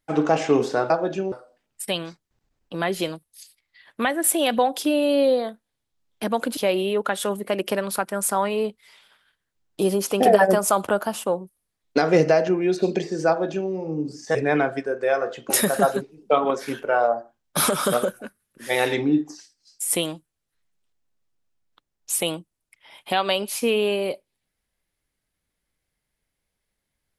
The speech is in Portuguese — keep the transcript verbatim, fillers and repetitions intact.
do cachorro, sabe? Tava de um. Sim, imagino. Mas assim, é bom que é bom que que aí o cachorro fica ali querendo sua atenção e, e a gente tem que dar atenção pro cachorro. Na verdade, o Wilson precisava de um, né, na vida dela, tipo um catador de pão, assim, pra, pra ganhar limites. Sim, sim. Realmente